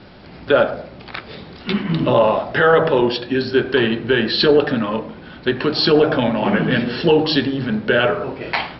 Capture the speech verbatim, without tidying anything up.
that uh, Parapost is that they, they silicone, they put silicone on it and floats it even better. Okay.